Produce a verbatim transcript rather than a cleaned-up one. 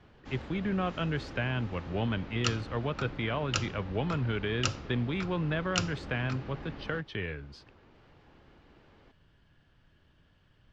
If we do not understand what woman is or what the theology of womanhood is, then we will never understand what the church is.